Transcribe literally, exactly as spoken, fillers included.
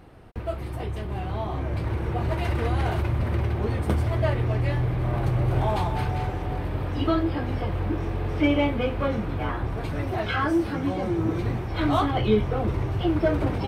기차 있잖아요. 그거 하객은 오늘 주차한다 그랬거든. 어. 이번 정류장은 세란 네 번입니다. 다음 정류장은 삼 사 일 동 행정복지